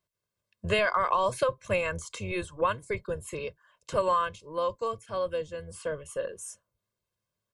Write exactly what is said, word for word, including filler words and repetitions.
There are also plans to use one frequency to launch local television services.